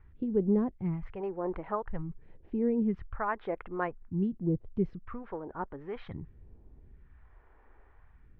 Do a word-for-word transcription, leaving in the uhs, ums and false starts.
He would not ask anyone to help him, fearing his project might meet with disapproval and opposition.